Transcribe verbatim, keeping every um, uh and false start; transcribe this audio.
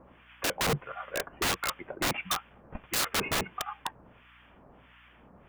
de contrarreacció al capitalisme i al feixisme.